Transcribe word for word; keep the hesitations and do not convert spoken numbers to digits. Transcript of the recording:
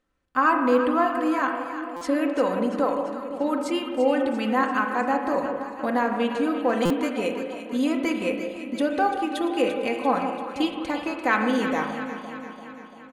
ᱟᱨ network ᱨᱮᱭᱟᱜ ᱪᱷᱟᱹᱲ ᱫᱚ ᱱᱤᱛᱚᱜ ᱯᱷᱳᱨ ᱡᱤ ᱯᱳᱞᱴ ᱢᱮᱱᱟᱜ ᱟᱠᱟᱫᱟ ᱛᱚ ᱚᱱᱟ ᱵᱷᱤᱰᱤᱭᱳ ᱠᱚᱞᱤᱝ ᱛᱮᱜᱮ ᱤᱭᱟᱹ ᱛᱮᱜᱮ ᱡᱚᱛᱚ ᱠᱤᱪᱷᱩ ᱜᱮ ᱮᱠᱷᱚᱱ ᱴᱷᱤᱠ ᱴᱷᱟᱠᱮ ᱠᱟᱹᱢᱤᱭᱮᱫᱟ᱾